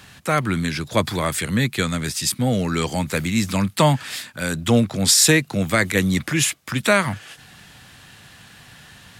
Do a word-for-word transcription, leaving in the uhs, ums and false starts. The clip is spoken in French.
Mais je crois pouvoir affirmer qu'un investissement, on le rentabilise dans le temps. Euh, donc, on sait qu'on va gagner plus plus tard.